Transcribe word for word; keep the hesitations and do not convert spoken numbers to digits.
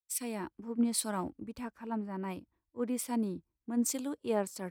साया भुबनेश्वराव बिथा खालामजानाय अ'डिशानि मोनसेल' एयार चार्टार।